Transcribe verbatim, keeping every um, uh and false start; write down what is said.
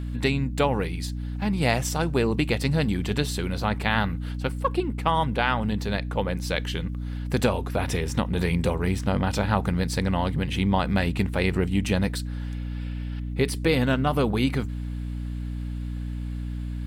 Dean Dorries. And yes, I will be getting her neutered as soon as I can. So fucking calm down, internet comment section. The dog, that is, not Nadine Dorries, no matter how convincing an argument she might make in favour of eugenics. It's been another week of